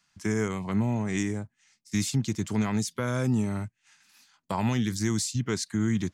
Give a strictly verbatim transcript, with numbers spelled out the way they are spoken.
C'était euh, vraiment... Et euh, c'est des films qui étaient tournés en Espagne. Euh, apparemment, il les faisait aussi parce qu'il était